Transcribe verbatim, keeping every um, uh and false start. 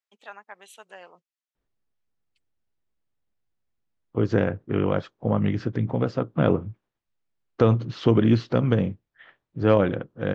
entrar na cabeça dela. Pois é, eu acho que como amiga você tem que conversar com ela, tanto sobre isso também. Dizer, olha,